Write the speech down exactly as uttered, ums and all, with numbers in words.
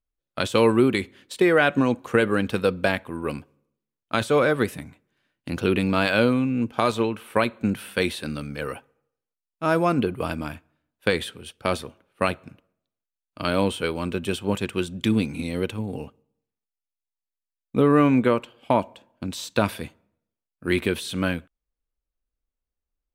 I saw Rudy steer Admiral Cribber into the back room. I saw everything, including my own puzzled, frightened face in the mirror. I wondered why my face was puzzled, frightened. I also wondered just what it was doing here at all. The room got hot and stuffy, reek of smoke.